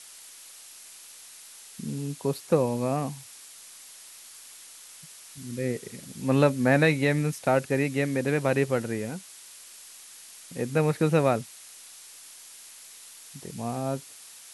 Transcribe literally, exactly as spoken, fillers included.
हम्म, कुछ तो होगा। अरे मतलब मैंने गेम स्टार्ट करी, गेम मेरे पे भारी पड़ रही है। इतना मुश्किल सवाल। दिमाग।